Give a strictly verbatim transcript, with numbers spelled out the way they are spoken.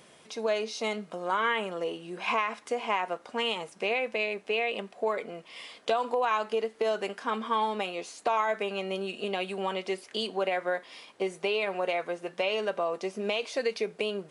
situation blindly. You have to have a plan. It's very, very, very important. Don't go out, get a field, and come home and you're starving, and then you you know you want to just eat whatever is there and whatever is available. Just make sure that you're being